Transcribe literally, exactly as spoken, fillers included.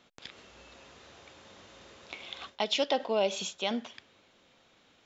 а че такое ассистент